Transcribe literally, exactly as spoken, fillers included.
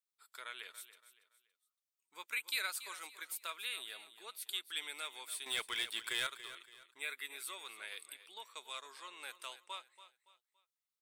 королевств. Вопреки расхожим представлениям, готские племена вовсе не были дикой ордой. Неорганизованная и плохо вооруженная толпа